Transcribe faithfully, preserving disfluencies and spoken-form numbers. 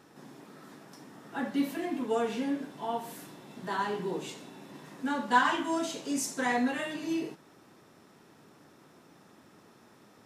a different version of dal gosht. Now dal gosht is primarily